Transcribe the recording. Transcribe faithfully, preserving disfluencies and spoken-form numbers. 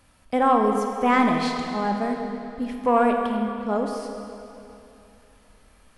It always vanished, however, before it came close.